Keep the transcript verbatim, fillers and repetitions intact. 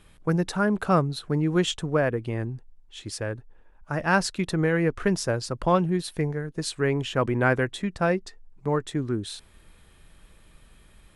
"When the time comes when you wish to wed again," she said, "I ask you to marry a princess upon whose finger this ring shall be neither too tight nor too loose."